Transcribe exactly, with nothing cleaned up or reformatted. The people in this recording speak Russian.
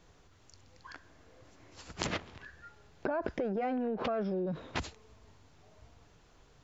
Как-то я не ухожу.